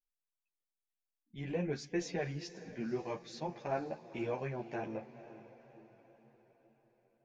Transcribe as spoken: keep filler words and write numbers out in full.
Il est le spécialiste de l'Europe centrale et orientale.